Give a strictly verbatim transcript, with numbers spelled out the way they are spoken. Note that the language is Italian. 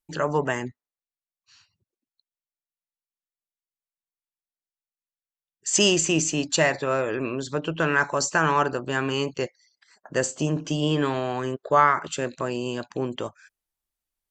trovo bene. Sì, sì, sì, certo, ehm, soprattutto nella costa nord, ovviamente, da Stintino in qua, cioè poi appunto.